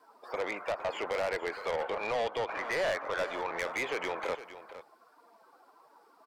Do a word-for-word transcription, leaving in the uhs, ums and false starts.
la nostra vita a superare questo nodo. L'idea è quella di un, a mio avviso, di un trastorno